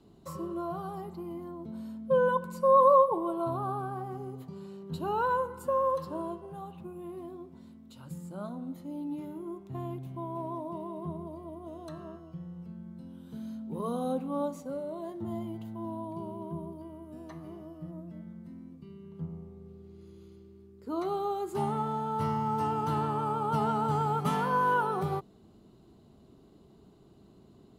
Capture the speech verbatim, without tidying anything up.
An ideal look too alive. Turns out I'm not real, just something you paid for. What was I made for? 'Cause I